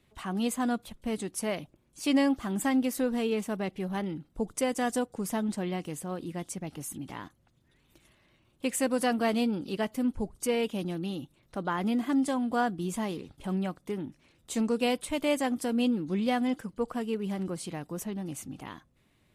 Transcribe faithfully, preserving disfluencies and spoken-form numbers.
방위산업협회 주최 신흥 방산기술회의에서 발표한 복제자적 구상 전략에서 이같이 밝혔습니다. 힉스부 장관은 이 같은 복제의 개념이 더 많은 함정과 미사일, 병력 등 중국의 최대 장점인 물량을 극복하기 위한 것이라고 설명했습니다.